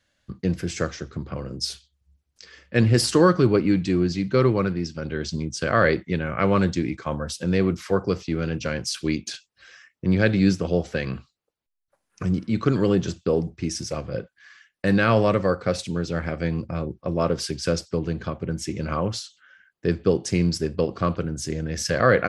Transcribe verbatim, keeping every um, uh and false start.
infrastructure components. And historically, what you'd do is you'd go to one of these vendors and you'd say, all right, you know, I want to do e-commerce. And they would forklift you in a giant suite. And you had to use the whole thing. And you couldn't really just build pieces of it. And now a lot of our customers are having a, a lot of success building competency in-house. They've built teams, they've built competency, and they say, all right,